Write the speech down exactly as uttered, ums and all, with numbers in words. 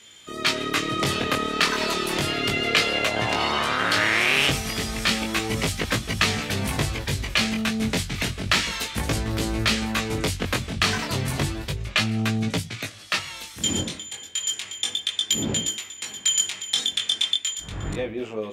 Я вижу